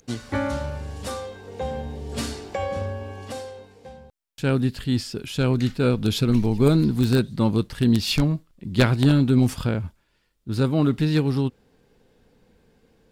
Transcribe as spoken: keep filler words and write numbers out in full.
Chère auditrice, cher auditeur de Shalom Bourgogne, vous êtes dans votre émission « Gardien de mon frère ». Nous avons le plaisir aujourd'hui